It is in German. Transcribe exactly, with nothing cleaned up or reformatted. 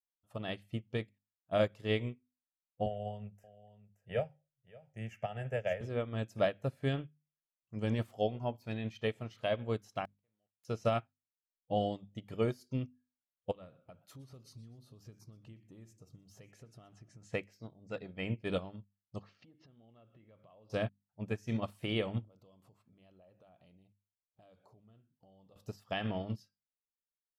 von euch Feedback äh, kriegen. Und, und ja, ja, die spannende Reise werden wir jetzt weiterführen. Und wenn ihr Fragen habt, wenn ihr den Stefan schreiben wollt, danke, macht es auch. Und die größten oder ein Zusatznews, was es jetzt noch gibt, ist, dass wir am sechsundzwanzigsten sechsten unser Event wieder haben, nach vierzehnmonatiger Pause. Und das ist im Orpheum, weil da einfach mehr Leute auch reinkommen. Und auf das freuen wir uns.